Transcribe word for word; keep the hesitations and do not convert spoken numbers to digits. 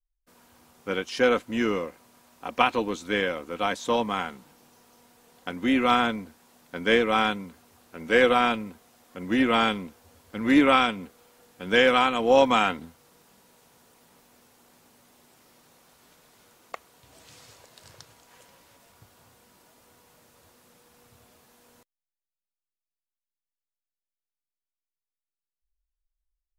that at Sheriff Muir a battle was there that I saw man. And we ran, and they ran, and they ran, and we ran, and we ran, and they ran a war man.